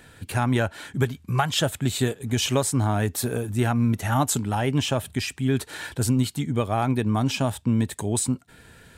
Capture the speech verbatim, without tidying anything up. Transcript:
Kam ja über die mannschaftliche Geschlossenheit. Sie haben mit Herz und Leidenschaft gespielt. Das sind nicht die überragenden Mannschaften mit großen